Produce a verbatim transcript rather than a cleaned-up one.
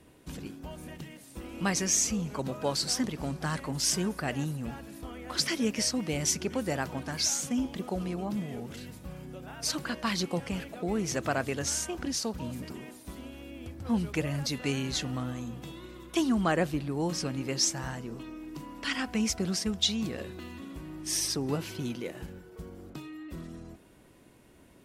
Mas assim como posso sempre contar com seu carinho, gostaria que soubesse que poderá contar sempre com meu amor. Sou capaz de qualquer coisa para vê-la sempre sorrindo. Um grande beijo, mãe. Tenha um maravilhoso aniversário. Parabéns pelo seu dia. Sua filha.